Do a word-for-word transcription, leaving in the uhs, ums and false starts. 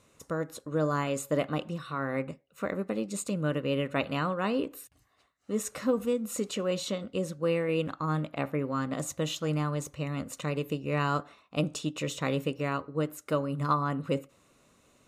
Experts realize that it might be hard for everybody to stay motivated right now, right? This COVID situation is wearing on everyone, especially now as parents try to figure out and teachers try to figure out what's going on with